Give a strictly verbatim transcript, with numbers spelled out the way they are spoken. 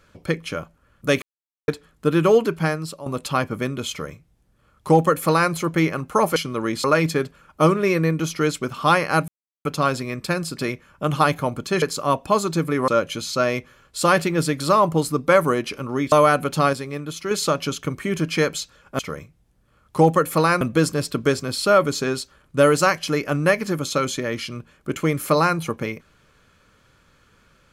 picture. They concluded that it all depends on the type of industry. Corporate philanthropy and profit in the research related only in industries with high advertising intensity and high competition are positively, researchers say, citing as examples the beverage and retail advertising industries such as computer chips and industry. Corporate philanthropy and business-to-business services, there is actually a negative association between philanthropy